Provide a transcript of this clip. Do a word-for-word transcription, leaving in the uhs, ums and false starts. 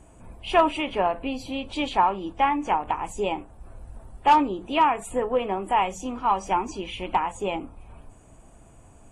受试者必须至少以单脚答线。当你第二次未能在信号响起时答线，